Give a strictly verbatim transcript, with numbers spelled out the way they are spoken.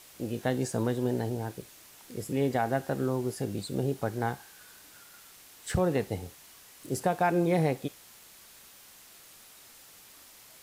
गीता जी समझ में नहीं आती, इसलिए ज़्यादातर लोग उसे बीच में ही पढ़ना छोड़ देते हैं। इसका कारण यह है कि